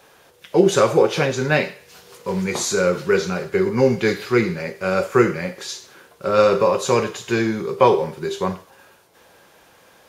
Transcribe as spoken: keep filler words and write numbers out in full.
Also, I thought I'd change the neck on this uh, resonator build. Normally do three neck, uh, through necks, uh, but I decided to do a bolt on for this one.